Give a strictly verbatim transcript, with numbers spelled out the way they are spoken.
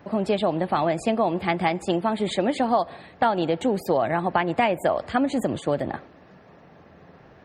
空接受我们的访问，先跟我们谈谈警方是什么时候到你的住所，然后把你带走，他们是怎么说的呢？